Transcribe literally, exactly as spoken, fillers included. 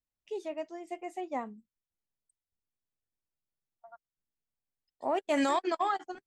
Quilla, que tú dices que se llama. Oye, no, no, eso no